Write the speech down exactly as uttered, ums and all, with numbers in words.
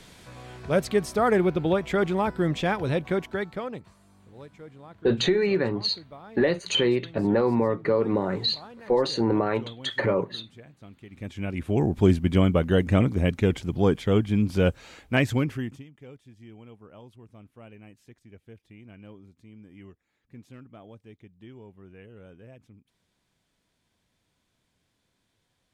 Let's get started with the Beloit Trojan Locker Room chat with head coach Greg Koenig. The two events, Let's Trade and No More Gold Mines, forcing the mind to close. On Katy Country ninety-four, we're pleased to be joined by Greg Koenig, the head coach of the Beloit Trojans. Uh, nice win for your team, coach, as you went over Ellsworth on Friday night, sixty to fifteen. I know it was a team that you were concerned about what they could do over there. Uh, they had some...